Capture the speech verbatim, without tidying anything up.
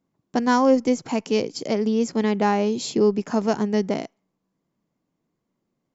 but now with this package at least when I die she will be covered under that